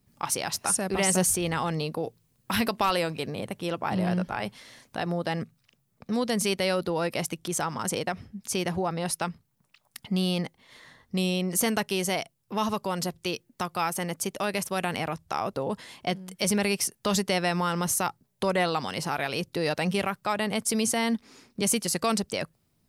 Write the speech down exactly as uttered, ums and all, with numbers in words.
asiasta. Sepä Yleensä se. Siinä on niinku aika paljonkin niitä kilpailijoita mm. tai, tai muuten, muuten siitä joutuu oikeasti kisaamaan siitä, siitä huomiosta. Niin, niin sen takia se vahva konsepti takaa sen, että sit oikeasti voidaan erottautua. Et mm. Esimerkiksi tosi T V-maailmassa todella moni sarja liittyy jotenkin rakkauden etsimiseen. Ja sitten jos se konsepti ei ole